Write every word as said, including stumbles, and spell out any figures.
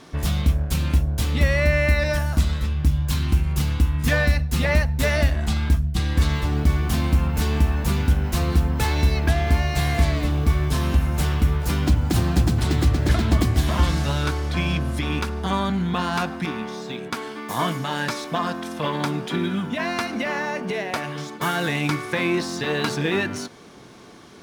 Yeah, yeah, yeah, yeah. Baby, come on. On the T V, on my P C, on my smartphone too. Yeah, yeah, yeah. Smiling faces, it's